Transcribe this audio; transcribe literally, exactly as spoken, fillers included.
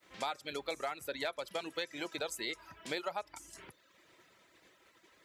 मार्च में local brand सरिया पचपन रुपए किलो की दर से मिल रहा था।